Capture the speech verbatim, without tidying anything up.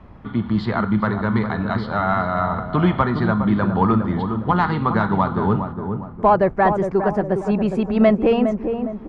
P P C R B pa rin kami, as, uh, tuloy pa rin silang bilang volunteers. Wala kayong magagawa doon. Father Francis Lucas of the C B C P maintains